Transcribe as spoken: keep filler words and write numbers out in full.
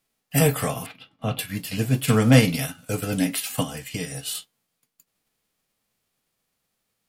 Aircraft are to be delivered to Romania over the next five years.